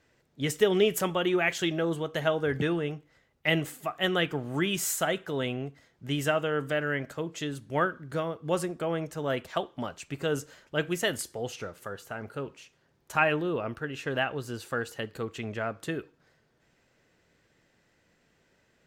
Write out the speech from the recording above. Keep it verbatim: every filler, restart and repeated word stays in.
You still need somebody who actually knows what the hell they're doing. And and like recycling these other veteran coaches weren't go- wasn't going to like help much because, like we said, Spoelstra, first time coach. Ty Lue, I'm pretty sure that was his first head coaching job too.